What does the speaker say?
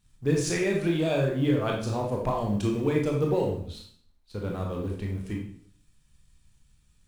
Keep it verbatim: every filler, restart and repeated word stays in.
They say every year, year adds half a pound to the weight of the bones, said another, lifting the feet.